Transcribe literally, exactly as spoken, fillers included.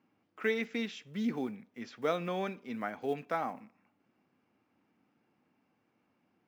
Crayfish Beehoon is well known in my hometown